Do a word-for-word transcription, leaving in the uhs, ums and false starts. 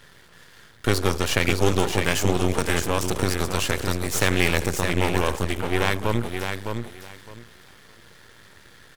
közgazdasági gondolkodásmódunkat, illetve azt a közgazdaságtani szemléletet, ami ma uralkodik a világban.